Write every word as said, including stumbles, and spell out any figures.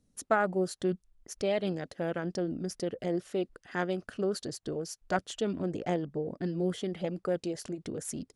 Spargo stood staring at her until Mister Elphick, having closed his doors, touched him on the elbow and motioned him courteously to a seat.